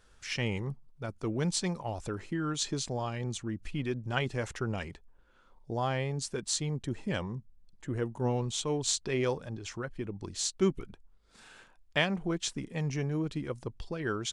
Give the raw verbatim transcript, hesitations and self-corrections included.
Shame that the wincing author hears his lines repeated night after night, lines that seem to him to have grown so stale and disreputably stupid, and which the ingenuity of the players